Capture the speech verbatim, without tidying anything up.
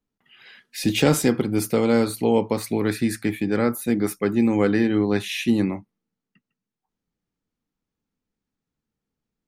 Сейчас я предоставляю слово послу Российской Федерации господину Валерию Лощинину.